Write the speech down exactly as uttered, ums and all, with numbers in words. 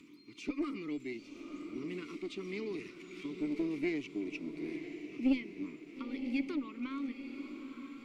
A čo mám robiť? Mamina Ato ťa miluje. Celkom toho vieš, kvôli čomu to je. Viem, ale je to normálne?